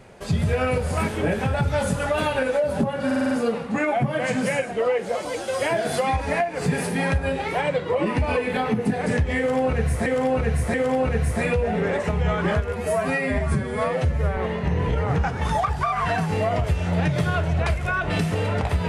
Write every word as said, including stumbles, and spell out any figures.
She does. And I'm not messing around. And those punches are real punches. That's great. That's great. Just feeling it. Even though you got to protect your ear, and it's still, and it's still, and it's still. You have to stay to it. Check him out. Check him out.